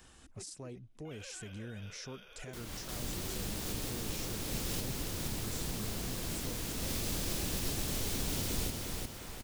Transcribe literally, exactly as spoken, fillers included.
a slight boyish figure in short tattered trousers and a boyish shirt.